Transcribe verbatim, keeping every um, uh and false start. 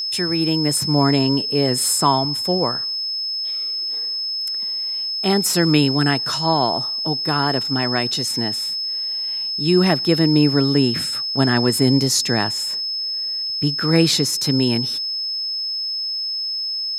Scripture reading this morning is Psalm four. Answer me when I call, O God of my righteousness. You have given me relief when I was in distress. Be gracious to me and